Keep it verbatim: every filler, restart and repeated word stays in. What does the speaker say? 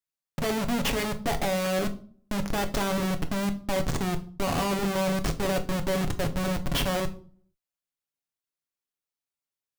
Then he drank the ale, and sat down in the king's side seat, while all the men stood up and danced at him with the choice.